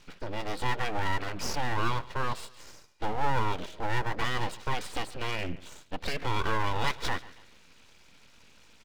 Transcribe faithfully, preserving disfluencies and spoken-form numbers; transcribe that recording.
and it is everywhere, and I'm sure all across the world, wherever God has placed His name, the people are electric.